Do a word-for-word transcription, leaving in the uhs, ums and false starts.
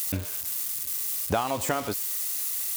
Donald Trump is